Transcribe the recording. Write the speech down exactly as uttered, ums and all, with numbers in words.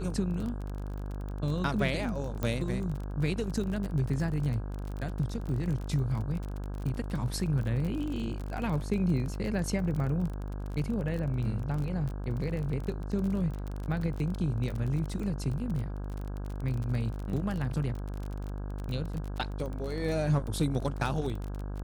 tượng trưng nữa. Ờ, à vé à? Ồ, vé, ừ, vé. Vé tượng trưng đó mẹ. Bởi thực ra đây này, đã tổ chức buổi diễn ở trường học ấy, thì tất cả học sinh ở đấy đã là học sinh thì sẽ là xem được mà, đúng không? Cái thứ ở đây là mình ừ. tao nghĩ là cái vé đây vé tượng trưng thôi, mang cái tính kỷ niệm và lưu trữ là chính ấy mẹ. Mình mày cố mà làm cho đẹp, nhớ chưa? Tặng cho mỗi học sinh một con cá hồi.